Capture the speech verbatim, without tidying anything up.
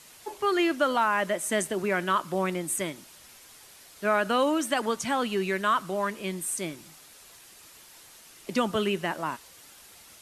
Don't believe the lie that says that we are not born in sin. There are those that will tell you you're not born in sin. I don't believe that lie.